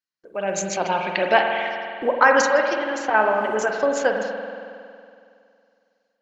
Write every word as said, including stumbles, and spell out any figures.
when I was in South Africa, but I was working in a salon. It was a full service